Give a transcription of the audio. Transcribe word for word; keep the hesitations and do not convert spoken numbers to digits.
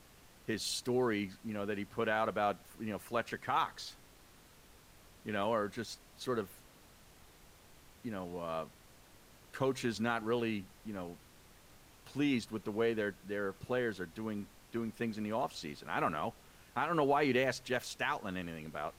his story, you know, that he put out about, you know, Fletcher Cox, you know, or just sort of, you know, uh, coaches not really, you know, pleased with the way their their players are doing doing things in the off season. I don't know. I don't know why you'd ask Jeff Stoutland anything about